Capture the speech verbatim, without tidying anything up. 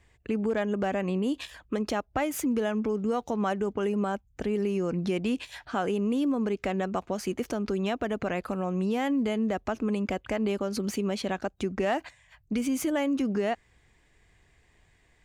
liburan lebaran ini mencapai sembilan puluh dua koma dua puluh lima triliun. Jadi hal ini memberikan dampak positif tentunya pada perekonomian dan dapat meningkatkan daya konsumsi masyarakat juga. Di sisi lain juga